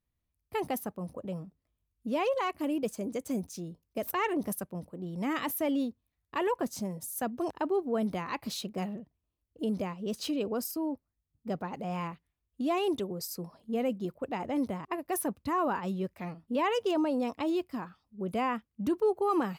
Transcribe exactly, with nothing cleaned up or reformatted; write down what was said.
kan kasafin kuɗin. Ya yi la'akari da canje-canje ga tsarin kasafin kuɗi na asali a lokacin sabbin abubuwan da aka shigar, inda ya cire wasu gaba ɗaya, yayin da wasu ya rage kuɗaɗen da aka kasafta wa ayyukan. Ya rage manyan ayyuka guda dubu goma